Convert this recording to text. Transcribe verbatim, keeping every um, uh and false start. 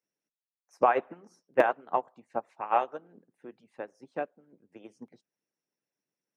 Zweitens werden auch die Verfahren für die Versicherten wesentlich